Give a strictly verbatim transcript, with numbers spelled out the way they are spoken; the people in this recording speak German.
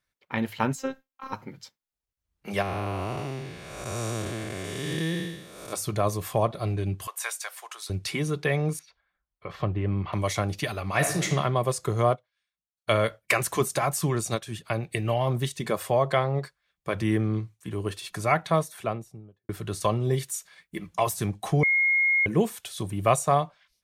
Eine Pflanze atmet. Ja. Dass du da sofort an den Prozess der Photosynthese denkst, von dem haben wahrscheinlich die allermeisten schon einmal was gehört. Äh, ganz kurz dazu, das ist natürlich ein enorm wichtiger Vorgang, bei dem, wie du richtig gesagt hast, Pflanzen mit Hilfe des Sonnenlichts eben aus dem Kohlenstoff der Luft sowie Wasser